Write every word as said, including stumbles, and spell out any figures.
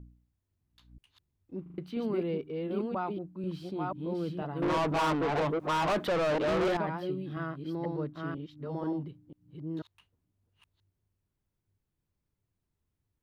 Nkechi nwere ere nkwa akwụkwọ isii o nwetara n'ọba akwụkwọ ma ọ chọrọ iweghachi ha n'ụbọchị Mọnde.